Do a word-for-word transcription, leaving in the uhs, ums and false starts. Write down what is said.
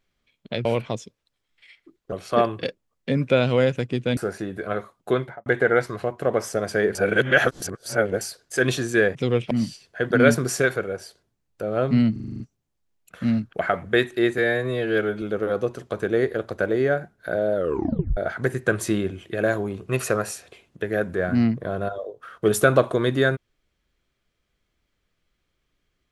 الحوار حصل. خلصان. إ- انت هواياتك ايه تاني؟ بص يا سيدي، انا كنت حبيت الرسم فتره، بس انا سيء في الرسم. بحب الرسم، ما تسالنيش ازاي. دور الحمام. بحب امم. الرسم بس سيء في الرسم. تمام. امم. امم. وحبيت ايه تاني غير الرياضات القتاليه القتاليه آه، حبيت التمثيل. يا لهوي، نفسي امثل بجد يعني امم. يعني انا والستاند اب كوميديان.